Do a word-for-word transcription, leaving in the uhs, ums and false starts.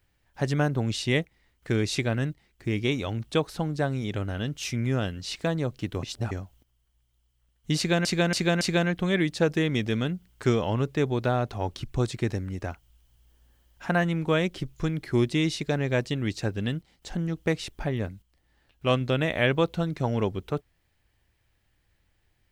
하지만 동시에 그 시간은 그에게 영적 성장이 일어나는 중요한 시간이었기도 하시다요. 이 시간을, 시간을, 시간을, 시간을 통해 리차드의 믿음은 그 어느 때보다 더 깊어지게 됩니다. 하나님과의 깊은 교제의 시간을 가진 리차드는 천육백십팔 년 런던의 엘버턴 경으로부터